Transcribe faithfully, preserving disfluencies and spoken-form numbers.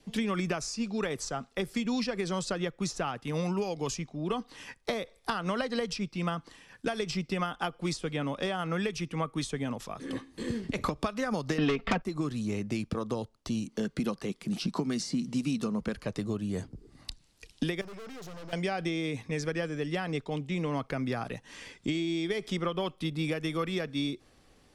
Trino gli dà sicurezza e fiducia che sono stati acquistati in un luogo sicuro e hanno la legittima, la legittima acquisto che hanno, e hanno il legittimo acquisto che hanno fatto. Ecco, parliamo delle categorie dei prodotti eh, pirotecnici, come si dividono per categorie? Le categorie sono cambiate ne svariate degli anni e continuano a cambiare. I vecchi prodotti di categoria di